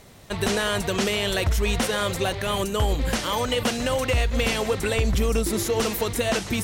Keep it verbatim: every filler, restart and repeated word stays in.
Denying the man like three times like I don't know him. I don't even know that man. We blame Judas who sold him for therapy.